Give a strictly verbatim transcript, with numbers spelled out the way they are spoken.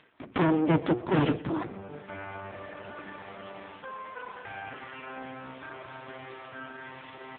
de tu cuerpo.